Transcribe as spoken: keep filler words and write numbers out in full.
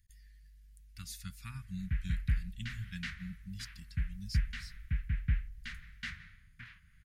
Das Verfahren birgt einen inhärenten Nichtdeterminismus.